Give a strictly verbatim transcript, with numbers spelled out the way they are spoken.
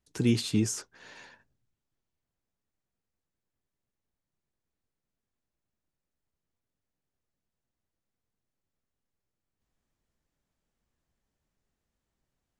Triste isso.